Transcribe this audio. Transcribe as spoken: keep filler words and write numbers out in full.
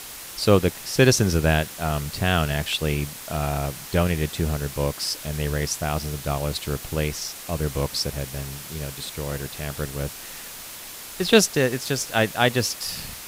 So the citizens of that um, town actually uh, donated two hundred books, and they raised thousands of dollars to replace other books that had been, you know, destroyed or tampered with. It's just, it's just, I, I just,